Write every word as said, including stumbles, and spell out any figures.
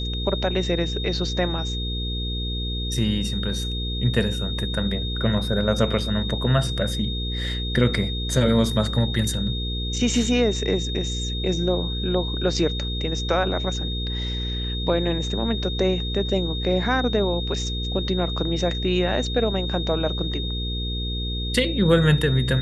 fortalecer es- esos temas. Sí, siempre es interesante también conocer a la otra persona un poco más, así creo que sabemos más cómo piensan, ¿no? Sí, sí, sí, es, es, es, es lo, lo, lo cierto, tienes toda la razón. Bueno, en este momento te, te tengo que dejar, debo pues continuar con mis actividades, pero me encantó hablar contigo. Sí, igualmente a mí también.